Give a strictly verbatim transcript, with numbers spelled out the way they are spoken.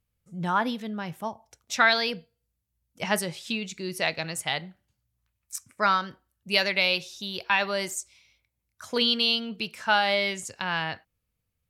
not even my fault. Charlie has a huge goose egg on his head from the other day. He, I was cleaning because uh,